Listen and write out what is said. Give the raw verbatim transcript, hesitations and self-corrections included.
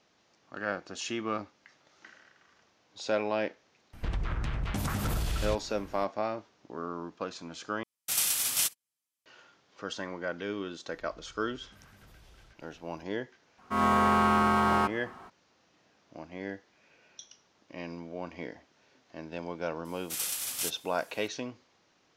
I got the Toshiba satellite L seven fifty-five. We're replacing the screen. First thing we got to do is take out the screws. There's one here, one here, one here, and one here. And then we've got to remove this black casing